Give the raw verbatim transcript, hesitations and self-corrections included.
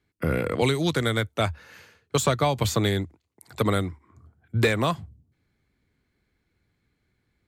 oli uutinen, että jossain kaupassa niin tämmöinen Dena,